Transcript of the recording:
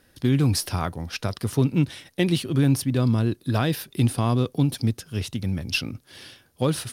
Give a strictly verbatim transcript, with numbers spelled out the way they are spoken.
Bildungstagung stattgefunden. Endlich übrigens wieder mal live in Farbe und mit richtigen Menschen. Rolf